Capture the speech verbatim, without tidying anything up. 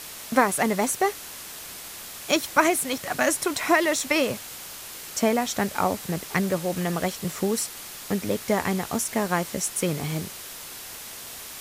Was, eine Wespe? Ich weiß nicht, aber es tut höllisch weh. Taylor stand auf mit angehobenem rechten Fuß und legte eine Oscar-reife Szene hin.